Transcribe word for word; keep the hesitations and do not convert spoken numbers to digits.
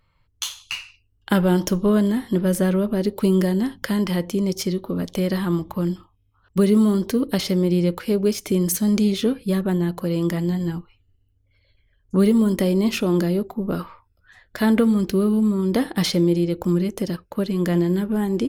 Abantu boona nibazaarwa barikwingana kandi hatiine kirikubateera aha mukono. Buri muntu ashemereire kuheebwa ekitiinisa ondiijo yaaba naakorengana nawe. Buri muntu aine enshonga y'okubaho kandi omuntu we w'omunda ashemereire kumureetera kukorengana n'abandi